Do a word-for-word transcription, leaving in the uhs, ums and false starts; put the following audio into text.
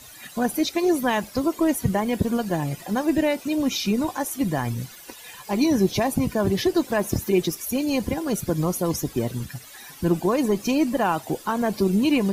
Ласточка не знает, кто какое свидание предлагает. Она выбирает не мужчину, а свидание. Один из участников решит украсть встречу с Ксенией прямо из-под носа у соперника. Другой затеет драку, а на турнире